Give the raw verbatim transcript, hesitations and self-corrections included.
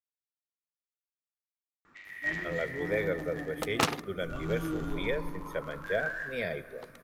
En les bodegues dels vaixells duren diversos dies sense menjar ni aigua.